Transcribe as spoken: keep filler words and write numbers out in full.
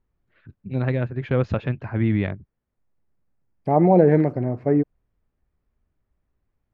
ان انا هاجي على صديق شويه بس عشان انت حبيبي يعني. يا عم ولا يهمك، انا في